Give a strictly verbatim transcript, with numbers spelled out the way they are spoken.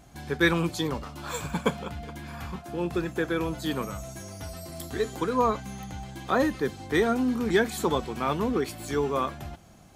ペペロンチーノだ本当にペペロンチーノだ。えこれはあえてペヤング焼きそばと名乗る必要が